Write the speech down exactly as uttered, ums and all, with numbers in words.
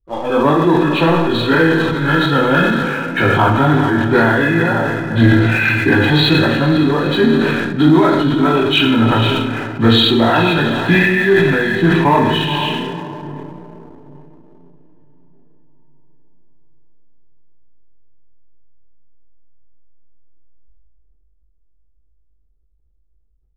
على برضه في شرط ازاي الناس زمان كانت عندها الابداعيه دي، يعني تحس الافلام دلوقتي دلوقتي بدات تشم نفسها، بس بقالنا كتير ميتين خالص.